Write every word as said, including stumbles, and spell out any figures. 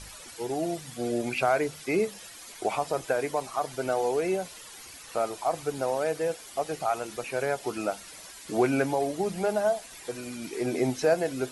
حروب ومش عارف ايه، وحصل تقريبا حرب نووية. فالحرب النووية ديت قضت على البشرية كلها، واللي موجود منها ال... الإنسان اللي